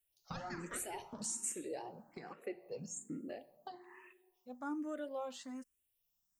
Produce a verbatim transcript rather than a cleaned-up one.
yükselmiştir yani kıyafetler üstünde. Ya ben bu aralar şey